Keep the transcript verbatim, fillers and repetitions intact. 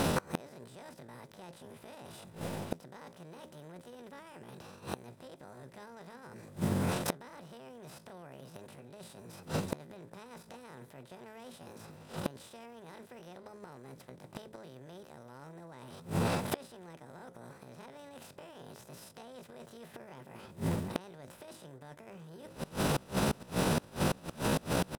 isn't just about catching fish. It's about connecting with the environment and the people who call it home. It's about hearing the stories and traditions that have been passed down for generations and sharing unforgettable moments with the people you meet along the way. Fishing like a local is having an experience that stays with you forever. And with Fishing Booker, you...